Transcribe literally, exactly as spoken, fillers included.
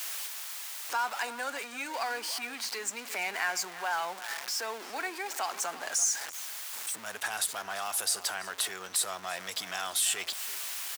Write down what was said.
Bob, I know that you are a huge Disney fan as well, so what are your thoughts on this? You might have passed by my office a time or two and saw my Mickey Mouse shaking